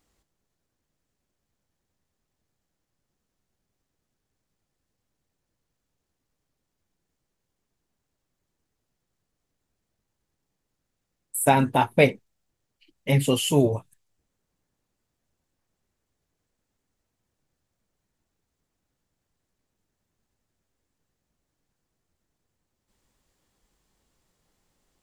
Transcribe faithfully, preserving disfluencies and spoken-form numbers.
Santa Fe, en Sosúa.